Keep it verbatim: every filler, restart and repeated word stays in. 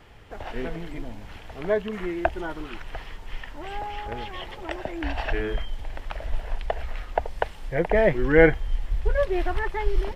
Enggak junggi, tenang tenang. Okay. We ready?